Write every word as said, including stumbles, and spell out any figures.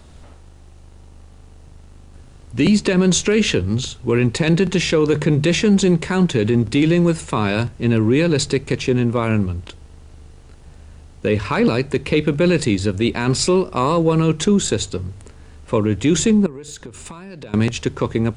These demonstrations were intended to show the conditions encountered in dealing with fire in a realistic kitchen environment. They highlight the capabilities of the Ansell R one oh two system for reducing the risk of fire damage to cooking appliances.